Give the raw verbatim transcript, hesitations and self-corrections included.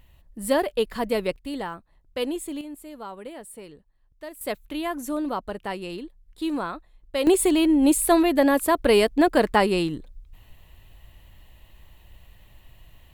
जर एखाद्या व्यक्तीला पेनिसिलिनचे वावडे असेल तर सेफ्ट्रियाक्झोन वापरता येईल किंवा पेनिसिलिन निःसंवेदनाचा प्रयत्न करता येईल.